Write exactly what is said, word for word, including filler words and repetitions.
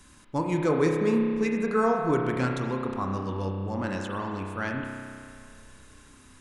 "Won't you go with me?" pleaded the girl, who had begun to look upon the little old woman as her only friend.